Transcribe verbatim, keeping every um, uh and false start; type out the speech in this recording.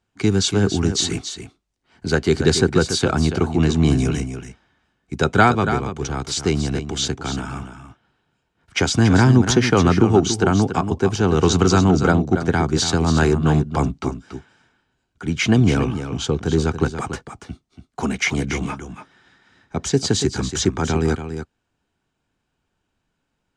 Ve své ulici. Za těch deset let se ani trochu nezměnili. I ta tráva byla pořád stejně neposekaná. V časném ránu přešel na druhou stranu a otevřel rozvrzanou branku, která visela na jednom pantu. Klíč neměl, musel tedy zaklepat. Konečně doma. A přece si tam připadal jak